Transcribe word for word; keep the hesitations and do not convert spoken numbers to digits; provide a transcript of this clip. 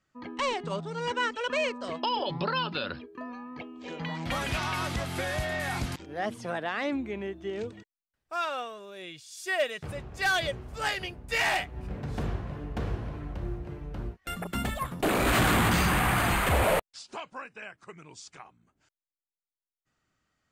Eto, tutto lavato, l'abito! Oh, brother! That's what I'm gonna do. Holy shit, it's a giant flaming dick! Stop right there, criminal scum!